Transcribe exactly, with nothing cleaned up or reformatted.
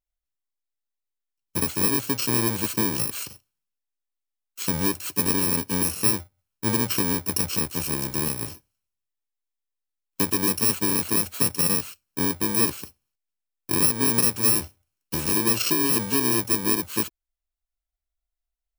Расслабился через засмеялся. Субъект с погонялом и меха удрученно покачал тяжелой головой. Это прекрасная словца, Тарас, не поддался. Ладно, братва, за решение отдельно поговорится.